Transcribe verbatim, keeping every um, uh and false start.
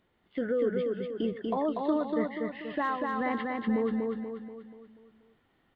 Suruj is also the southernmost